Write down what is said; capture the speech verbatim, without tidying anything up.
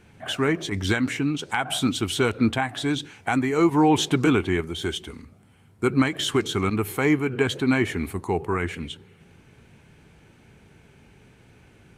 tax rates, exemptions, absence of certain taxes, and the overall stability of the system that makes Switzerland a favored destination for corporations.